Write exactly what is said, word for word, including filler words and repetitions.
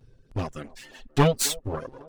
Well then, don't spoil it.